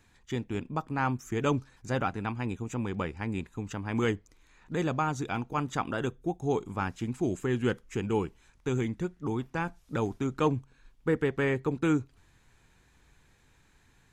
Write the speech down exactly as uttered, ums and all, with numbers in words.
trên tuyến Bắc Nam phía Đông giai đoạn từ năm hai nghìn không trăm mười bảy đến hai nghìn không trăm hai mươi. Đây là ba dự án quan trọng đã được Quốc hội và Chính phủ phê duyệt chuyển đổi từ hình thức đối tác đầu tư công P P P công tư